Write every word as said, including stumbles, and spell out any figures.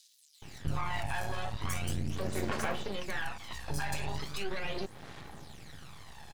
I, I love my sensory perception is that I'm able to do what I do.